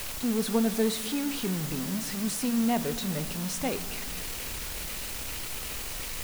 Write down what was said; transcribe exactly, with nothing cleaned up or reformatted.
He was one of those few human beings who seem never to make a mistake.